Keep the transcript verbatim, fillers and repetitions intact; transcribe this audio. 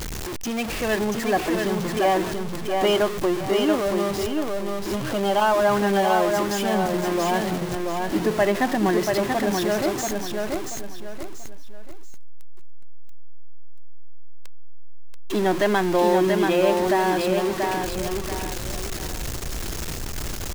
tiene que ver mucho la presión social, pero pues pero pues en general ahora una nueva decepción si no lo hacen. ¿Y tu pareja te molestó por las flores? Y no te mandó directas,